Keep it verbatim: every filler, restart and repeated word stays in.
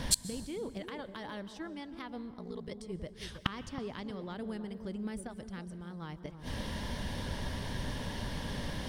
They do, and I don't. I, I'm sure men have them a little bit too. But I tell you, I know a lot of women, including myself, at times in my life, that